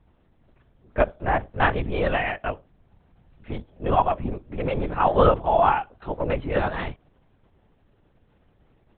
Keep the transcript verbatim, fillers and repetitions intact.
ก็น่าที่พี่แหละแต่พี่นึกออกว่าพี่พี่ไม่มี power พออ่ะเขาก็ไม่เชื่อไง